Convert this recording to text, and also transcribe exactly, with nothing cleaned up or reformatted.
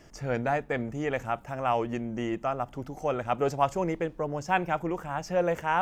เชิญได้เต็มที่เลยครับทางเรายินดีต้อนรับทุกๆคนเลยครับโดยเฉพาะช่วงนี้เป็นโปรโมชั่นครับคุณลูกค้าเชิญเลยครับ